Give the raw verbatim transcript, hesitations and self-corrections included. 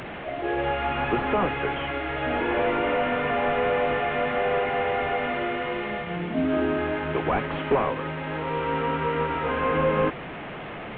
The starfish. The wax flower.